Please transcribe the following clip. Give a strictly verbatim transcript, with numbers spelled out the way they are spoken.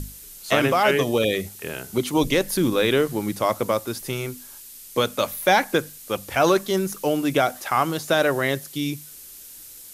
So and by the way, yeah. which we'll get to later when we talk about this team, but the fact that the Pelicans only got Thomas Satoransky